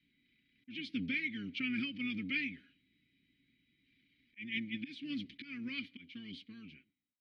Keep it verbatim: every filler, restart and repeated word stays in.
You're just a beggar trying to help another beggar. And, and this one's kind of rough by Charles Spurgeon.